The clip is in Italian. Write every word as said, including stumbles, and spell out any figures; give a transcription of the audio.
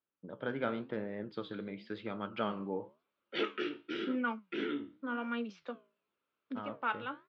No, praticamente non so se l'hai mai visto, si chiama Django. No, non l'ho mai visto. Di Ah, che okay. parla?